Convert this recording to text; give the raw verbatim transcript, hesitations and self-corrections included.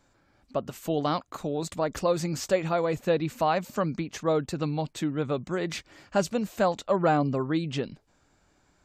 But the fallout caused by closing State Highway thirty-five from Beach Road to the Motu River Bridge has been felt around the region.